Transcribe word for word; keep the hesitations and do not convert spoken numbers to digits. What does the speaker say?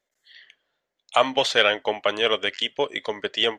Ambos eran compañeros de equipo y competían